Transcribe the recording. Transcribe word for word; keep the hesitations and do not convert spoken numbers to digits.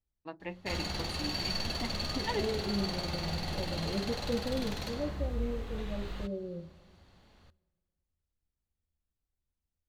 Ela prefere que você É, é verdade, é verdade. Eu fico pensando nisso. Como é que alguém ele vai ser